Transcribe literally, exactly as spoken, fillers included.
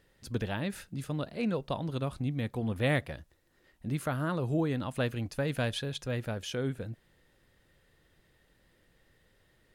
Het bedrijf die van de ene op de andere dag niet meer konden werken. En die verhalen hoor je in aflevering tweehonderdzesenzestig, tweehonderdzevenenvijftig.